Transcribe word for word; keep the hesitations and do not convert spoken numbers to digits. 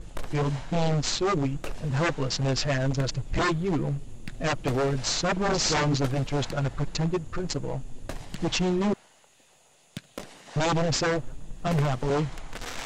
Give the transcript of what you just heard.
Field being so weak and helpless in his hands as to pay you, afterwards, several sums of interest on a pretended principal, which he knew made himself, unhappily,